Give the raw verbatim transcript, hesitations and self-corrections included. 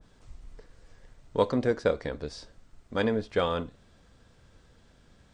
Welcome to Excel Campus. My name is John.